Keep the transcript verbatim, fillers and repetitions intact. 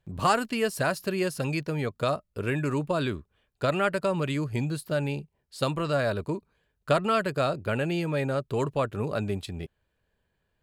భారతీయ శాస్త్రీయ సంగీతం యొక్క రెండు రూపాలు కర్ణాటక మరియు హిందుస్తానీ సంప్రదాయాలకు కర్ణాటక గణనీయమైన తోడ్పాటును అందించింది.